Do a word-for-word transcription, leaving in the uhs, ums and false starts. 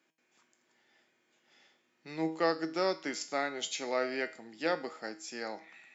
ну когда ты станешь человеком я бы хотел